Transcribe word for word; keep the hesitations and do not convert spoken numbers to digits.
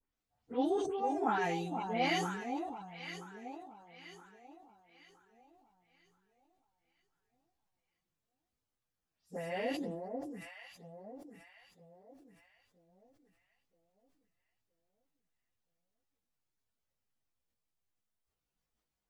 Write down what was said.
Tudo online, né? Sério?